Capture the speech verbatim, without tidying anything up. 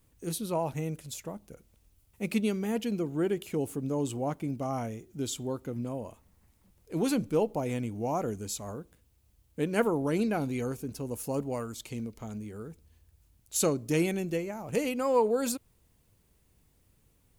This is all hand-constructed. And can you imagine the ridicule from those walking by this work of Noah? It wasn't built by any water, this ark. It never rained on the earth until the floodwaters came upon the earth. So day in and day out, hey, Noah, where's the...